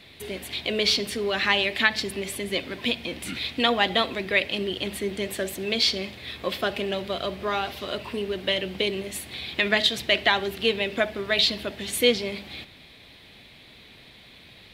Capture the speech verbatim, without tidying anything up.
Admission to a higher consciousness isn't repentance. No, I don't regret any incidents of submission or fucking over abroad for a queen with better business. In retrospect, I was given preparation for precision.